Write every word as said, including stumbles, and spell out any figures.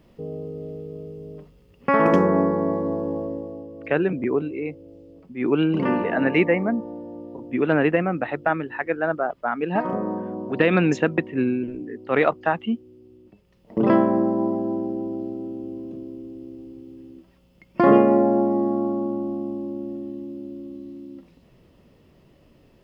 اتكلم بيقول ايه، بيقول انا ليه دايما بيقول انا ليه دايما بحب اعمل الحاجه اللي انا ب- بعملها، ودايما مثبت ال- الطريقه بتاعتي.